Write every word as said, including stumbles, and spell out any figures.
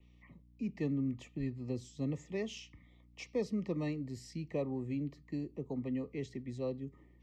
E tendo-me despedido da Susana Fresh, despeço-me também de si, caro ouvinte, que acompanhou este episódio